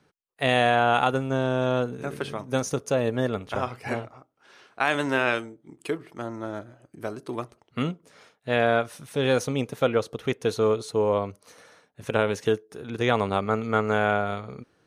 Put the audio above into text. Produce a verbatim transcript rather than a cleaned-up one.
Eh, den, eh, den försvann. Den studsade i mailen, tror jag. Ah, okay. ja. Nej, men eh, kul, men eh, väldigt oväntat. Mm. Eh, för er som inte följer oss på Twitter så, så för det här har vi skrivit lite grann om det här, men, men eh,